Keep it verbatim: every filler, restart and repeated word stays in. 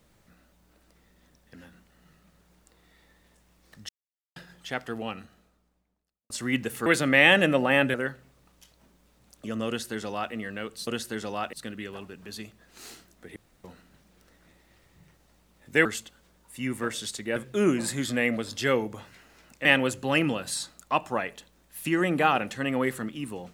Amen. Chapter one. Let's read the first. There was a man in the land. You'll notice there's a lot in your notes. Notice there's a lot. It's going to be a little bit busy. But here we go. There were first few verses together. Uz, whose name was Job, and was blameless, upright, fearing God and turning away from evil.